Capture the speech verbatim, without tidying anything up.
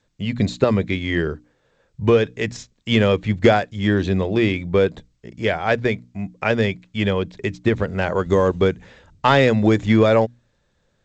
you can stomach a year. But it's, you know, if you've got years in the league. But, yeah, I think, I think you know, it's it's different in that regard. But I am with you. I don't